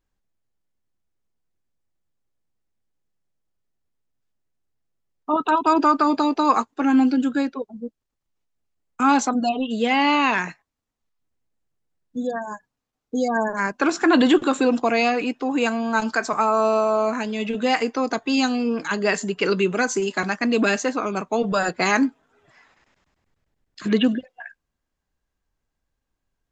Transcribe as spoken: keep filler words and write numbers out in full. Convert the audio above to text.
Oh, tahu tahu tahu tahu tahu tahu. Aku pernah nonton juga itu. Ah, Samdari, iya. Iya, iya. Terus kan ada juga film Korea itu yang ngangkat soal Hanyo juga itu, tapi yang agak sedikit lebih berat sih, karena kan dia bahasnya soal narkoba kan. Ada juga.